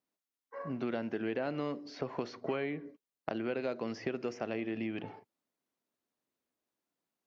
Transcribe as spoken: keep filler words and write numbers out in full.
Durante el verano, Soho Square alberga conciertos al aire libre.